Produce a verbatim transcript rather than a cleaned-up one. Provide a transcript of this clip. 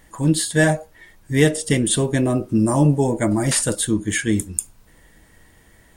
Kunstwerk wird dem sogenannten Naumburger Meister zugeschrieben.